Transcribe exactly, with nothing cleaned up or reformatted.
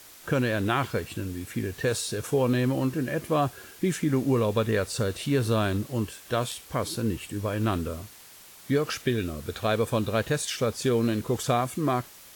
könne er nachrechnen, wie viele Tests er vornehme und in etwa, wie viele Urlauber derzeit hier seien, und das passe nicht übereinander. Jörg Spillner, Betreiber von drei Teststationen in Cuxhaven, mag